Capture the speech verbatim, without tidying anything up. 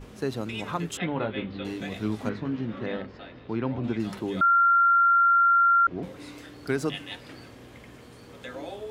세션, 뭐 함춘호라든지 뭐 들국화 손진태 뭐 이런 분들이 또 그래서